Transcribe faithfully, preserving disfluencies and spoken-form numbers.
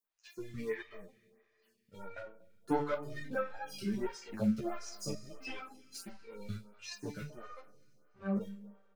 что имеет только резкий контраст событий, чистой которых